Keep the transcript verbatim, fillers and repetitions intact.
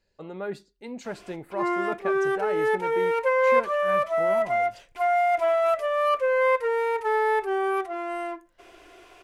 And the most interesting for us to look at today is going to be Church as Bride.